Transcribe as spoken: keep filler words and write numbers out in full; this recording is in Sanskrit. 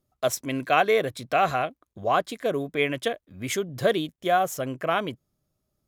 अस्मिन् काले रचिताः, वाचिकरूपेण च विशुद्धरीत्या सङ्क्रामिताः